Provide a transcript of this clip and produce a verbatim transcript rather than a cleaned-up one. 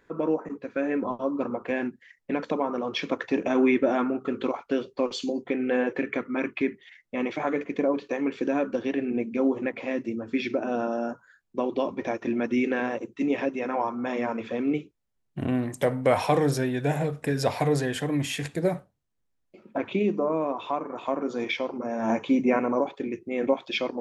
بروح انت فاهم اجر مكان. هناك طبعا الانشطه كتير قوي بقى، ممكن تروح تغطس، ممكن آه، تركب مركب. يعني في حاجات كتير قوي تتعمل في دهب. ده غير ان الجو هناك هادي، مفيش بقى ضوضاء بتاعت المدينه، الدنيا هاديه نوعا ما يعني فاهمني. مم. طب حر زي دهب كده، حر زي شرم الشيخ كده؟ اكيد اه، حر حر زي شرم اكيد. يعني انا رحت الاتنين، رحت شرم